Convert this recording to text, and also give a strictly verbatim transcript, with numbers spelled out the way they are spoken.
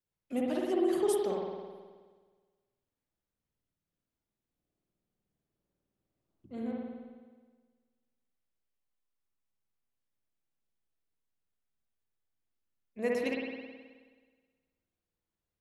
Me parece muy justo. Ujú. Netflix.